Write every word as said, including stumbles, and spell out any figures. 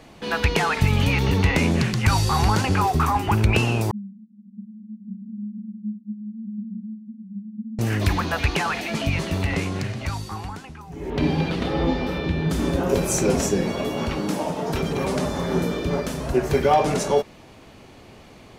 Not the galaxy here today. Yo, I'm on the go, come with me. Yo, another galaxy here today. Yo, I'm on the go. That's so sick. It's the Goblin Sculpture.